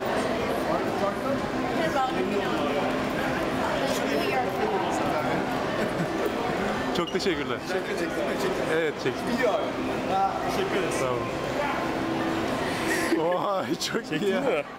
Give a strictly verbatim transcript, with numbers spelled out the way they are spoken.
Çok teşekkürler. Şaka çektin mi? Evet, çektim. İyi abi. Ha, teşekkür ederiz. Sağ olun. Oha, çok çektin iyi ya. Mi?